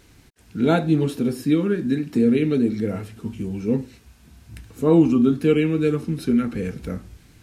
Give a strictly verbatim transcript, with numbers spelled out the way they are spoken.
La dimostrazione del teorema del grafico chiuso fa uso del teorema della funzione aperta.